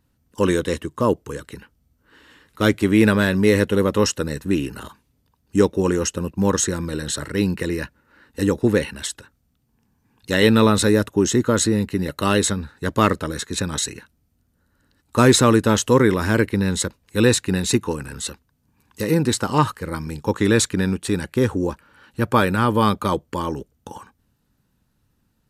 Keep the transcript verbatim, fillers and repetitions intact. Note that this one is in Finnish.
Oli jo tehty kauppojakin. Kaikki Viinamäen miehet olivat ostaneet viinaa. Joku oli ostanut morsiammellensa rinkeliä ja joku vehnästä. Ja ennalansa jatkui Sikasienkin ja Kaisan ja Partaleskisen asia. Kaisa oli taas torilla härkinensä ja Leskinen sikoinensa. Ja entistä ahkerammin koki Leskinen nyt siinä kehua ja painaa vaan kauppaa lukkoon.